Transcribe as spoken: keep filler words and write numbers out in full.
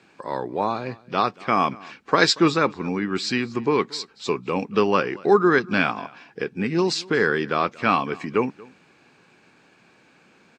R Y dot com. Price goes up when we receive the books, so don't delay. Order it now at neil sperry dot com. If you don't